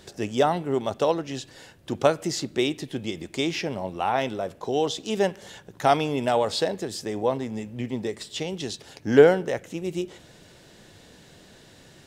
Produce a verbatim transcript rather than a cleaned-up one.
The young rheumatologists to participate to the education, online, live course, even coming in our centers, they want in the, during the exchanges, learn the activity.